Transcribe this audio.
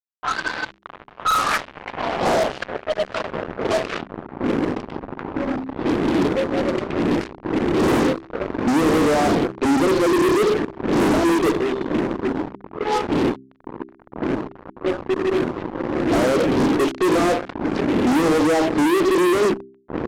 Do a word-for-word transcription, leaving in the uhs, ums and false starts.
और इसके बाद ये हो गया